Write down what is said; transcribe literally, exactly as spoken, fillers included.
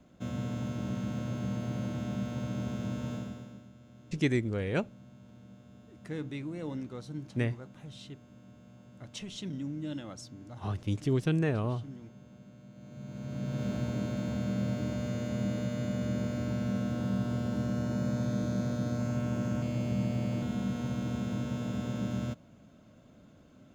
어떻게 된 거예요? 그 미국에 온 것은 네. 천구백팔십, 아, 칠십육 년에 왔습니다. 아, 일찍 오셨네요. 칠십육.